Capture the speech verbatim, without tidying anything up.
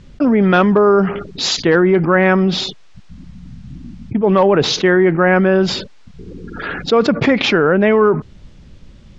remember stereograms? People know what a stereogram is? So it's a picture, and they were